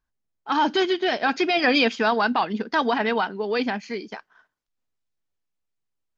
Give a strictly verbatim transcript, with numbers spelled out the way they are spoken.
啊，对对对，然后这边人也喜欢玩保龄球，但我还没玩过，我也想试一下。